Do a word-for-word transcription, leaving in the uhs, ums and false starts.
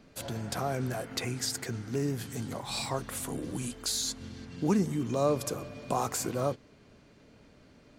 In time, that taste can live in your heart for weeks. Wouldn't you love to box it up,